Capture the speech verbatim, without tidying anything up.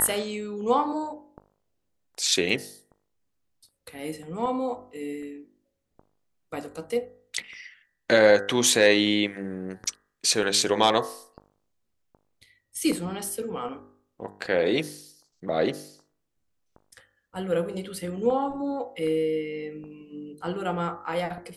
Sei un uomo? Sì. Ok, sei un uomo. E... Vai, tocca a te. Eh, tu sei, mm, sei un essere umano? Sì, sono un essere umano. Ok, vai. Allora, quindi tu sei un uomo, ehm, allora ma hai a che